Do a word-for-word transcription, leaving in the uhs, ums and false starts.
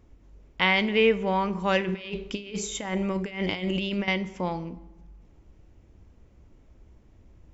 Anwei Wong Holloway, Case Shanmugam, and Lee Man Fong.